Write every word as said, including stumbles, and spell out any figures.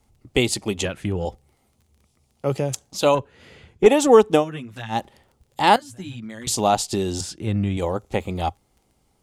basically jet fuel. Okay. So it is worth noting that as the Mary Celeste is in New York picking up